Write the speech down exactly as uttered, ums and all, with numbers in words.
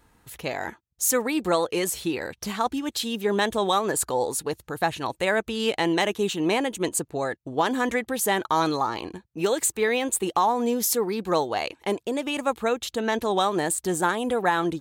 Care. Cerebral is here to help you achieve your mental wellness goals with professional therapy and medication management support one hundred percent online. You'll experience the all-new Cerebral Way, an innovative approach to mental wellness designed around